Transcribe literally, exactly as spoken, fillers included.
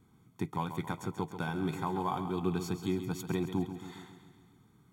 Ty kvalifikace top ten, Michal Novák byl do deseti ve sprintu.